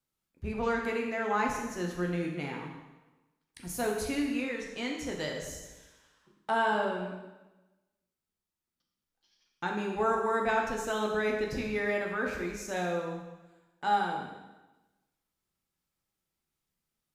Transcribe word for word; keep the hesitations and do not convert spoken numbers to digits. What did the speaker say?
People are getting their licenses renewed now. So two years into this, um, I mean, we're we're about to celebrate the two-year anniversary, so um,